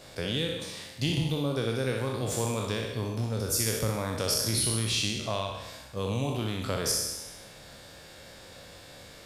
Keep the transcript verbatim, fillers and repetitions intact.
Din punctul meu de vedere, văd o formă de îmbunătățire permanentă a scrisului și a modului în care